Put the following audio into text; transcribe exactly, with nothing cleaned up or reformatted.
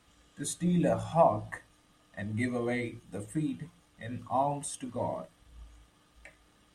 To steal a hog and give away the feet in alms to God.